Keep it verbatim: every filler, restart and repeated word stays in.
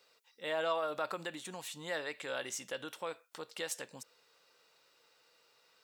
Et alors, bah, comme d'habitude, on finit avec, euh, allez, si t'as deux trois podcasts à conseiller.